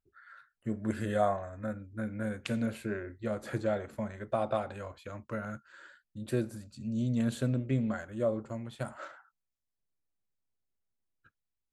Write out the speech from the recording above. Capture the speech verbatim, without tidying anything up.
就不一样了。那那那真的是要在家里放一个大大的药箱，不然你这自己你一年生的病买的药都装不下。